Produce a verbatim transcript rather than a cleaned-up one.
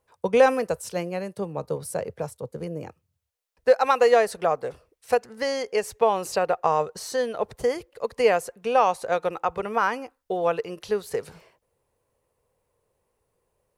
Och glöm inte att slänga din tomma dosa i plaståtervinningen. Du, Amanda, jag är så glad du. För att vi är sponsrade av Synoptik och deras glasögonabonnemang All Inclusive.